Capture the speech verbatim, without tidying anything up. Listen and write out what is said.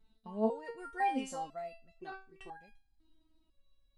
Oh, it were Brayley's all right, McNutt retorted.